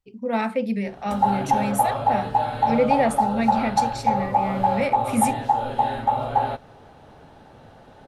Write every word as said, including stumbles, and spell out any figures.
hurafe gibi algılıyor çoğu insan da. Öyle değil aslında, bunlar gerçek şeyler yani ve fizik